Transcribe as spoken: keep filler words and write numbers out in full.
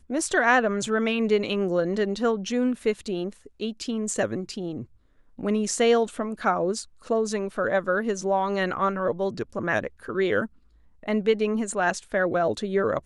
Mister Adams remained in England until June fifteenth, eighteen seventeen, when he sailed from Cowes, closing forever his long and honorable diplomatic career, and bidding his last farewell to Europe.